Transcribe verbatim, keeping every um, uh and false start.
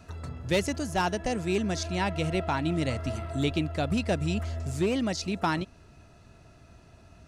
वैसे तो ज्यादातर व्हेल मछलियां गहरे पानी में रहती हैं, लेकिन कभी कभी व्हेल मछली पानी